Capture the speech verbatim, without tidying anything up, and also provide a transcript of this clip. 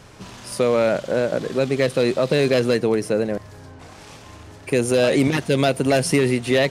So uh, uh, let me guys tell you. I'll tell you guys later what he said anyway. Because uh, he met him at the last year's E G X.